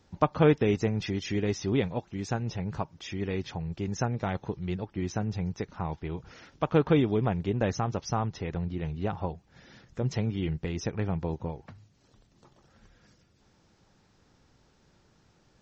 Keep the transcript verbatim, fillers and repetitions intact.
北區地政處處理小型屋宇申請及處理重建新界豁免屋宇申請績效表。北區區議會文件第三十三斜動二零二一號。咁請議員備悉呢份報告。